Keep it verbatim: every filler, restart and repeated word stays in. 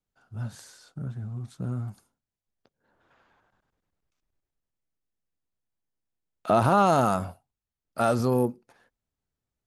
Was? was Aha. Also.